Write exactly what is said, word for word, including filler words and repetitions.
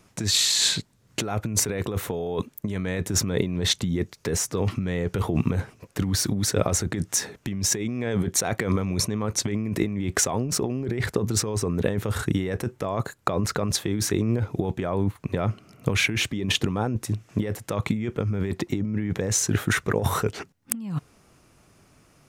das ist die Lebensregel von, je mehr dass man investiert, desto mehr bekommt man daraus raus. Also beim Singen würde ich sagen, man muss nicht mal zwingend irgendwie Gesangsunterricht oder so, sondern einfach jeden Tag ganz, ganz viel singen. Und auch bei all, ja, auch sonst bei Instrumenten. Jeden Tag üben, man wird immer besser, versprochen. Ja.